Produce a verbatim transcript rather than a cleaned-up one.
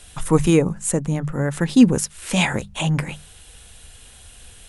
"Off with you," said the emperor, for he was very angry.